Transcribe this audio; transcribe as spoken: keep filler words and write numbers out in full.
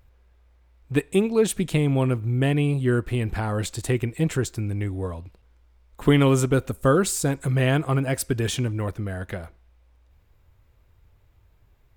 The English became one of many European powers to take an interest in the New World. Queen Elizabeth the First sent a man on an expedition of North America.